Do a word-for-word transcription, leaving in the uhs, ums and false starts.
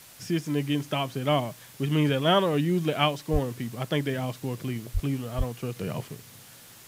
consistent against stops at all, which means Atlanta are usually outscoring people. I think they outscore Cleveland. Cleveland, I don't trust their offense.